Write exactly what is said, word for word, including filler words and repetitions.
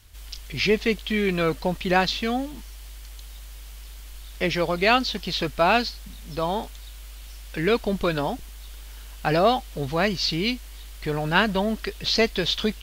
J'effectue une compilation et je regarde ce qui se passe dans le component. Alors, on voit ici que l'on a donc cette structure